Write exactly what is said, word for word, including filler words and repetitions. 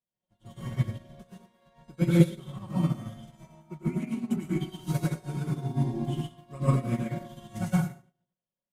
The basic harmonize, but we need to tweak select the rules rather than